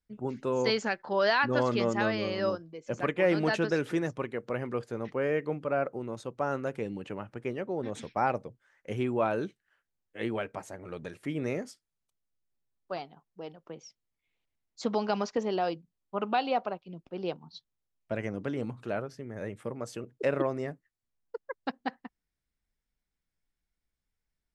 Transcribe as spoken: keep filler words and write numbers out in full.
Se Punto. sacó datos, No, quién no, no, sabe no, de no, no. dónde. Se Es porque sacó hay unos muchos datos. delfines, porque, por ejemplo, usted no puede comprar un oso panda que es mucho más pequeño con un oso pardo. Es igual, e igual pasa con los delfines. Bueno, bueno, pues supongamos que se la doy por válida para que no peleemos. Para que no peleemos, claro, si me da información errónea.